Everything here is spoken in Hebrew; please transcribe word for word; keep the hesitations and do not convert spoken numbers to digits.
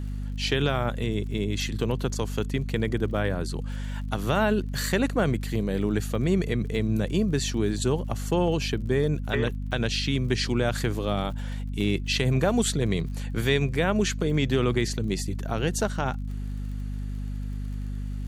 של השלטונות הצרפתים כנגד הבעיה הזו. אבל חלק מהמקרים האלו, לפעמים הם, הם נעים באיזשהו אזור אפור שבין אנשים בשולי החברה, שהם גם מוסלמים, והם גם מושפעים מאידיאולוגיה אסלאמיסטית. הרצח ה...